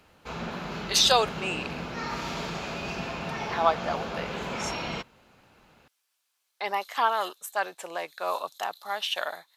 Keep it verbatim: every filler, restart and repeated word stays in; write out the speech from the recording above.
It showed me how I dealt with things. And I kind of started to let go of that pressure